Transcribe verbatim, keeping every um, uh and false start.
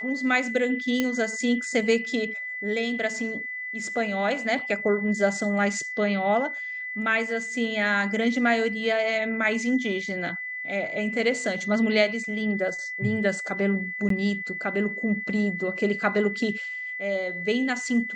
uns mais branquinhos, assim, que você vê que lembra, assim, espanhóis, né? Porque a colonização lá é espanhola, mas, assim, a grande maioria é mais indígena. É, é interessante, umas mulheres lindas, lindas, cabelo bonito, cabelo comprido, aquele cabelo que é, vem na cintura.